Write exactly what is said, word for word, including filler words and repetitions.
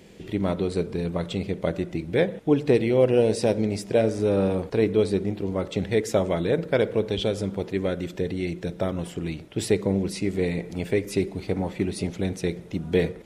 Prima doză de vaccin hepatitic B. Ulterior se administrează trei doze dintr-un vaccin hexavalent care protejează împotriva difteriei, tetanusului, tusei convulsive, infecției cu Haemophilus influenzae tip B